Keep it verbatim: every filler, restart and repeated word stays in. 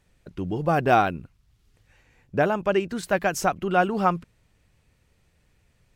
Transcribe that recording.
tubuh badan. Dalam pada itu, setakat Sabtu lalu, hampir